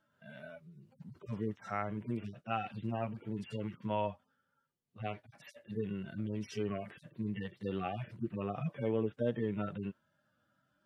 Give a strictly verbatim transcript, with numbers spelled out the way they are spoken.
um, over time and things like that is now becoming so much more like accepted in a mainstream or accepted in day-to-day life. People are like, okay, well if they're doing that, then